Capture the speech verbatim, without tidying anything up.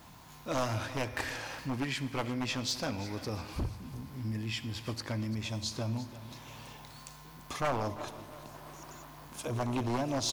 A jak mówiliśmy prawie miesiąc temu, bo to mieliśmy spotkanie miesiąc temu, prolog w Ewangelii Jana